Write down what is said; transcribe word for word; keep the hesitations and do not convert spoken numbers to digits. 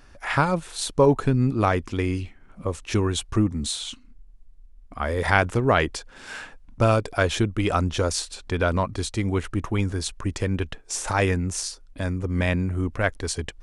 have spoken lightly of jurisprudence. I had the right, but I should be unjust did I not distinguish between this pretended science and the men who practice it.